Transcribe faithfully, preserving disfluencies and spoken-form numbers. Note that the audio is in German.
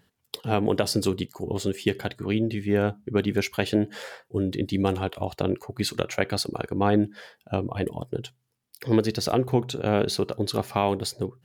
Ähm, und das sind so die großen vier Kategorien, die wir, über die wir sprechen und in die man halt auch dann Cookies oder Trackers im Allgemeinen ähm, einordnet. Wenn man sich das anguckt, äh, ist so unsere Erfahrung, dass eine